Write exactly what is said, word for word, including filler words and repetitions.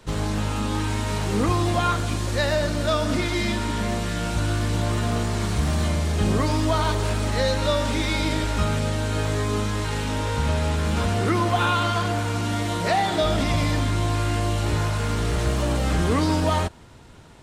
Ruach Elohim, Ruach Elohim, Ruach Elohim, Ruach